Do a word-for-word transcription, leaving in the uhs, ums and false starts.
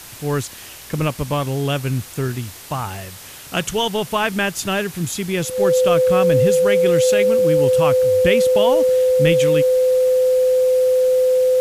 for us coming up about eleven thirty-five. At twelve oh five, Matt Snyder from C B S Sports dot com. In his regular segment, we will talk baseball, Major League